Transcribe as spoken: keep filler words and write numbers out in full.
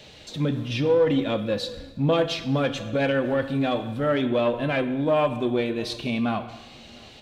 majority of this. Much, much better, working out very well, and I love the way this came out.